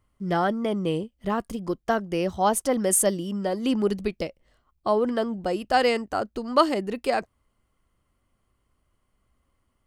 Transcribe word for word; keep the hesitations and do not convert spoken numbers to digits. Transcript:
ನಾನ್ ನೆನ್ನೆ ರಾತ್ರಿ ಗೊತ್ತಾಗ್ದೇ ಹಾಸ್ಟೆಲ್ ಮೆಸ್ಸಲ್ಲಿ ನಲ್ಲಿ ಮುರ್ದ್‌ಬಿಟ್ಟೆ. ಅವ್ರ್ ನಂಗ್ ಬೈತಾರೆ ಅಂತ ತುಂಬಾ ಹೆದ್ರಿಕೆ ಆಗ್ತಿದೆ.